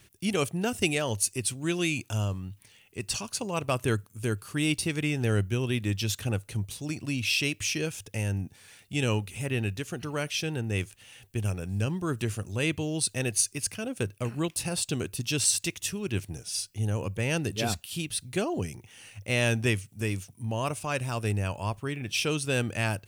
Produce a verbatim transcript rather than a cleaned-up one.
you know, if nothing else, it's really, um, it talks a lot about their, their creativity and their ability to just kind of completely shapeshift and, you know, head in a different direction. And they've been on a number of different labels, and it's, it's kind of a, a real testament to just stick-to-itiveness, you know, a band that just yeah. keeps going. And they've, they've modified how they now operate, and it shows them at,